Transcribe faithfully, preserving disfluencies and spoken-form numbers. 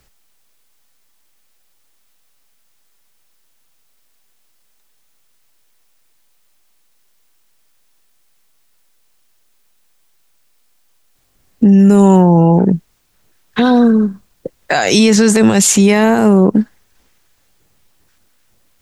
No. Ah, y eso es demasiado.